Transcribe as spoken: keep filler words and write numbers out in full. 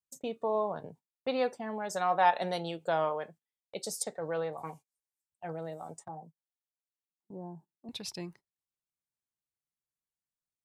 people and video cameras and all that. And then you go, and it just took a really long, a really long time. Yeah. Interesting.